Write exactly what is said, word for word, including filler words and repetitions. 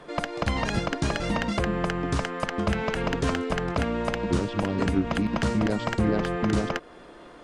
Yes, my energy, yes, yes, yes.